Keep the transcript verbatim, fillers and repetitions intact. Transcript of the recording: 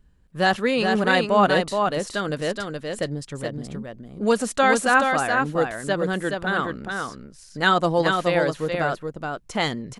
That ring, that when ring, I bought when it, I bought it, the stone of it, stone of it, said Mister Redmayne, Mister Redmayne, was a star was sapphire, a star sapphire worth seven hundred pounds. Now the whole now affair, the whole is worth about, worth about ten.